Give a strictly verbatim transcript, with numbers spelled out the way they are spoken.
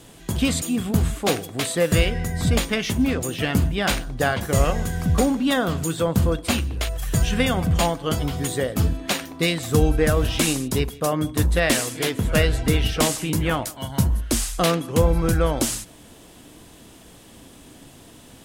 Qu'est-ce qu'il vous faut? Vous savez, ces pêches mûres, j'aime bien. D'accord. Combien vous en faut-il? Je vais en prendre une douzaine. Des aubergines, des pommes de terre, des fraises, des champignons. Un gros melon.